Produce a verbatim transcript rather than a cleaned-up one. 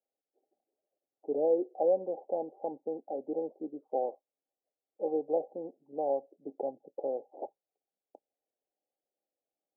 Today, I understand something I didn't see before. Every blessing ignored becomes a curse.